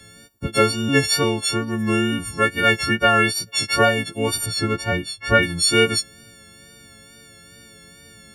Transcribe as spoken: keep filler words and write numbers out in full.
It doesn't little to remove regulatory barriers to, to trade or to facilitate trade and service